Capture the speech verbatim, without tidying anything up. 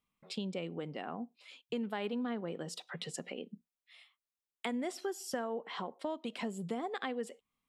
fourteen-day window, inviting my waitlist to participate. And this was so helpful because then I was